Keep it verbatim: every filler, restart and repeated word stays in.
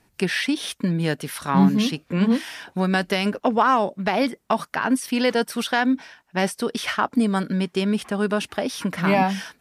Geschichten mir die Frauen mhm. schicken, mhm. wo ich mir denke, oh wow, weil auch ganz viele dazu schreiben, weißt du, ich habe niemanden, mit dem ich darüber sprechen kann. Ja.